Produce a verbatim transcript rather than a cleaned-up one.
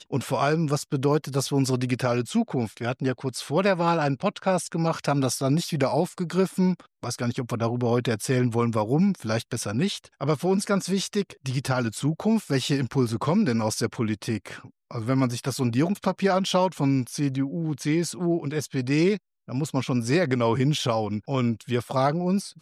Und vor allem, was bedeutet das für unsere digitale Zukunft? Wir hatten ja kurz vor der Wahl einen Podcast gemacht, haben das dann nicht wieder aufgegriffen. Ich weiß gar nicht, ob wir darüber heute erzählen wollen, warum. Vielleicht besser nicht. Aber für uns ganz wichtig, digitale Zukunft. Welche Impulse kommen denn aus der Politik? Also wenn man sich das Sondierungspapier anschaut von C D U, C S U und S P D, da muss man schon sehr genau hinschauen. Und wir fragen uns,